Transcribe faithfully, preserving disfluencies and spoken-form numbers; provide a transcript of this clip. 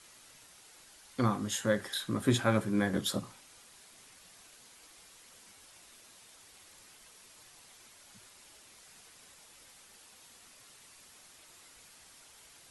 لا مش فاكر، مفيش حاجة في دماغي بصراحة.